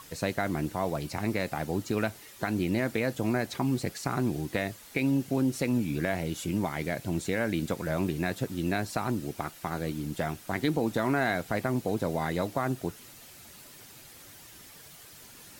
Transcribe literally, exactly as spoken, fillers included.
世界文化遺產嘅大堡礁咧，近年咧被一種咧侵蝕珊瑚嘅荊冠星魚咧係損壞嘅，同時咧連續兩年咧出現咧珊瑚白化嘅現象。環境部長咧費登堡就話有關活